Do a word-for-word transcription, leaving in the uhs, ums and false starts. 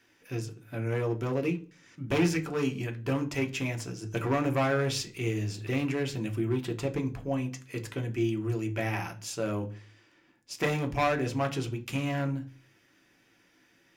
as availability. Basically, you know, don't take chances. The coronavirus is dangerous, and if we reach a tipping point, it's going to be really bad. So staying apart as much as we can,